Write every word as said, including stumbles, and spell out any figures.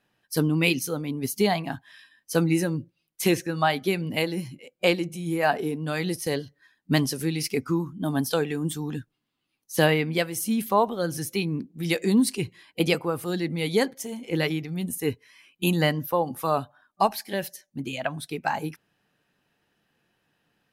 som normalt sidder med investeringer, som ligesom tæskede mig igennem alle, alle de her øh, nøgletal, man selvfølgelig skal kunne, når man står i løvens hule. Så øh, jeg vil sige, forberedelsesdelen vil jeg ønske, at jeg kunne have fået lidt mere hjælp til, eller i det mindste en eller anden form for opskrift, men det er der måske bare ikke.